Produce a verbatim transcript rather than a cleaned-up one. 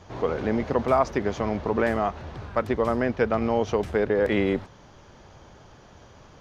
Le microplastiche sono un problema particolarmente dannoso per i